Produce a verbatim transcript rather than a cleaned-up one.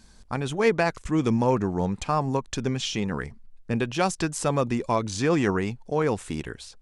On his way back through the motor room, Tom looked to the machinery and adjusted some of the auxiliary oil feeders.